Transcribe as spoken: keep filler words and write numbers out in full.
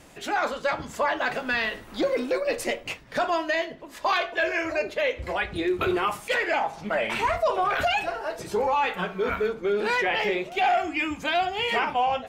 Trousers up and fight like a man. You're a lunatic. Come on then, fight the lunatic. Right, you. Enough. Get off me. Careful, Marty. It's all right. Move, move, move, Let Jackie. Let me go, you vermin. Come on.